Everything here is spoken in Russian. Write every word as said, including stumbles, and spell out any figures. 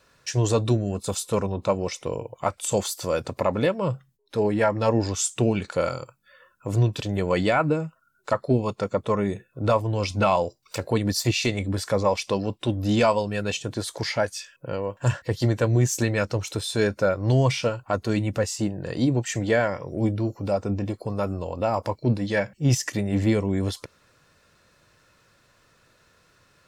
начну задумываться в сторону того, что отцовство – это проблема, то я обнаружу столько внутреннего яда какого-то, который давно ждал. Какой-нибудь священник бы сказал, что вот тут дьявол меня начнет искушать э, какими-то мыслями о том, что все это ноша, а то и непосильно. И, в общем, я уйду куда-то далеко на дно, да, а покуда я искренне верую и воспринимаю